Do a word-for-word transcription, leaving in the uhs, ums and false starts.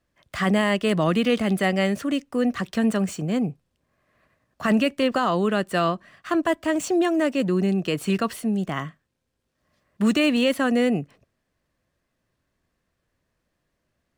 단아하게 머리를 단장한 소리꾼 박현정 씨는 관객들과 어우러져 한바탕 신명나게 노는 게 즐겁습니다. 무대 위에서는